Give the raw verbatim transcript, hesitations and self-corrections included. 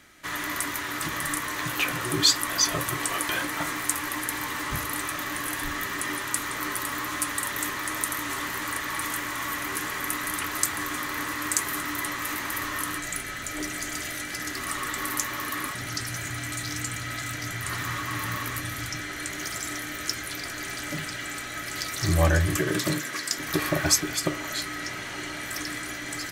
Try to loosen this up a little bit. The water heater isn't the fastest almost.